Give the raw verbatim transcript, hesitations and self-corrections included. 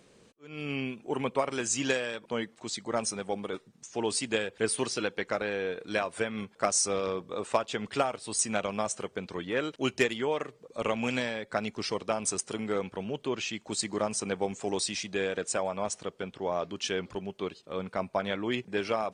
În următoarele zile, noi cu siguranță ne vom folosi de resursele pe care le avem ca să facem clar susținerea noastră pentru el. Ulterior, rămâne ca Nicu Șordan să strângă împrumuturi și cu siguranță ne vom folosi și de rețeaua noastră pentru a aduce împrumuturi în campania lui. Deja